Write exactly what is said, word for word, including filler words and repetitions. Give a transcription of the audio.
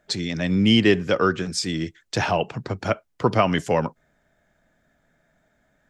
and I needed the urgency to help pro- propel me forward.